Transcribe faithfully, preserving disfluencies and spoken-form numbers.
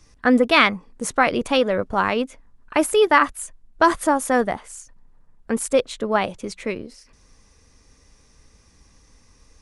And again, the sprightly tailor replied, I see that, but I'll sew this, and stitched away at his trews.